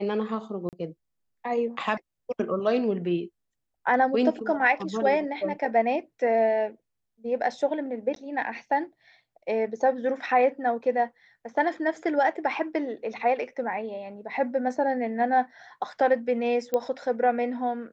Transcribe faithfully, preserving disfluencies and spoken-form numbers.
ان انا هخرج وكده، ايوه حابه اكون الاونلاين والبيت. انا وانتي متفقه معاكي بتفضلي شويه ان احنا ايه؟ كبنات آه، بيبقى الشغل من البيت لينا احسن آه، بسبب ظروف حياتنا وكده. بس انا في نفس الوقت بحب ال- الحياه الاجتماعيه، يعني بحب مثلا ان انا اختلط بناس واخد خبره منهم.